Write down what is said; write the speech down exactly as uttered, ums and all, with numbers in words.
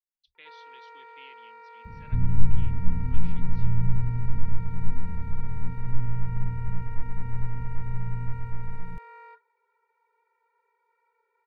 spesso le sue ferie in Svizzera compiendo ascensioni.